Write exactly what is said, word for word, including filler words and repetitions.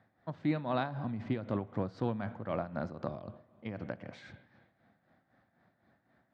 A film alá, ami fiatalokról szól, mekkora lenne ez a dal. Érdekes.